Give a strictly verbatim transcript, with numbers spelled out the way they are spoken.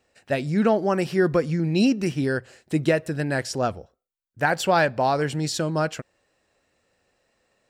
that you don't want to hear, but you need to hear to get to the next level. That's why it bothers me so much.